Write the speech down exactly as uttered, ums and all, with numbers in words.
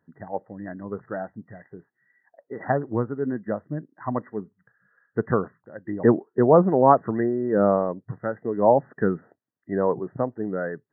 in California. I know there's grass in Texas. It has, was it an adjustment? How much was the turf a deal? It, it wasn't a lot for me, uh, professional golf, because, you know, it was something that